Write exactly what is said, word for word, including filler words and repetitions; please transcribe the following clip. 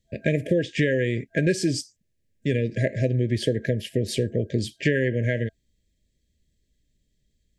And of course, Jerry, and this is, you know, how, how the movie sort of comes full circle, because Jerry, when having